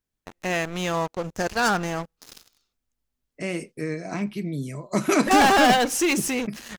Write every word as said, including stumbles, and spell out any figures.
È mio conterraneo. È eh, anche mio. Eh, sì, sì,